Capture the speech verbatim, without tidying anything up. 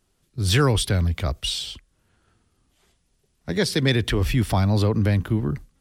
Zero Stanley Cups. I guess they made it to a few finals out in Vancouver.